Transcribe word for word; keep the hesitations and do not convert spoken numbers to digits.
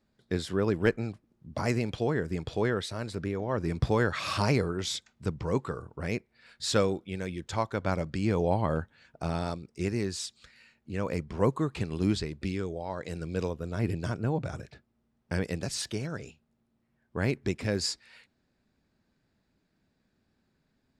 is really written by the employer. The employer assigns the B O R. The employer hires the broker, right? So, you know, you talk about a B O R, um, it is, you know, a broker can lose a B O R in the middle of the night and not know about it. I mean, and that's scary, right? Because